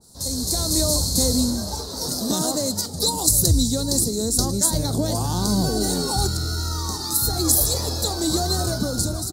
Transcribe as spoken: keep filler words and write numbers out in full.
En cambio, Kevin, más de doce millones de seguidores en Instagram. No caiga, juez. Wow. seiscientos millones de reproducciones.